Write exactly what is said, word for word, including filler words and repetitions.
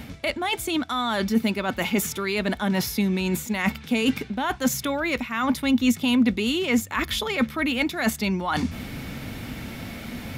It might seem odd to think about the history of an unassuming snack cake, but the story of how Twinkies came to be is actually a pretty interesting one.